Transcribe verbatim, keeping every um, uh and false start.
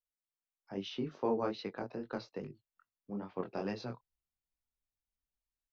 Així fou aixecat el castell, una fortalesa.